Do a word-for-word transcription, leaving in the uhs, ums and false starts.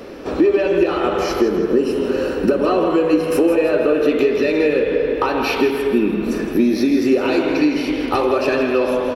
Wir werden ja abstimmen, nicht? Da brauchen wir nicht vorher solche Gesänge anstiften, wie Sie sie eigentlich, aber wahrscheinlich noch